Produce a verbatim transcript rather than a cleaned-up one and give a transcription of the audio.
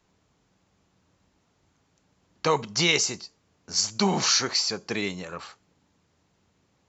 топ десять сдувшихся тренеров